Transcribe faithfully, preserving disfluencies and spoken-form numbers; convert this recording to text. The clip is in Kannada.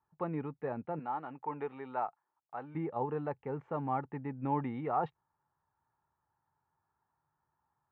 ಓಪನ್ ಇರುತ್ತೆ ಅಂತ ನಾನು ಅನ್ಕೊಂಡಿರಲಿಲ್ಲ. ಅಲ್ಲಿ ಅವರೆಲ್ಲ ಕೆಲಸ ಮಾಡ್ತಿದ್ದಿದ್ದು ನೋಡಿ ಅಷ್ಟು